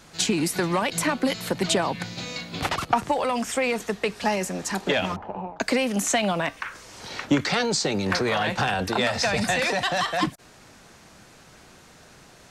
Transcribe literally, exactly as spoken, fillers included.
Choose the right tablet for the job. I've brought along three of the big players in the tablet yeah. market here. I could even sing on it. You can sing into the iPad, I'm yes. I'm not going to.